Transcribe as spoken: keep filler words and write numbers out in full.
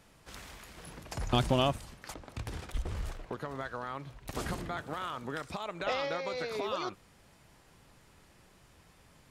Knocked one off. We're coming back around. We're coming back around. We're gonna pot them down. Hey, they're a bunch of clowns.